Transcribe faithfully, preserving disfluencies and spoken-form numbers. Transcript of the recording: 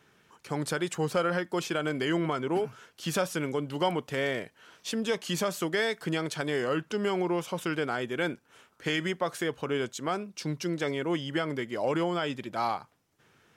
경찰이 조사를 할 것이라는 내용만으로 기사 쓰는 건 누가 못해. 심지어 기사 속에 그냥 자녀 열두 명으로 서술된 아이들은 베이비박스에 버려졌지만 중증장애로 입양되기 어려운 아이들이다.